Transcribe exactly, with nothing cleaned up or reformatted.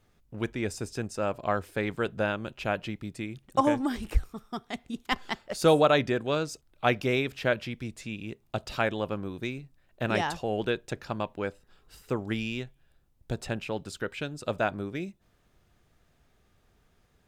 with the assistance of our favorite them, ChatGPT. Okay? Oh my God, yes. So what I did was I gave ChatGPT a title of a movie and yeah. I told it to come up with three potential descriptions of that movie.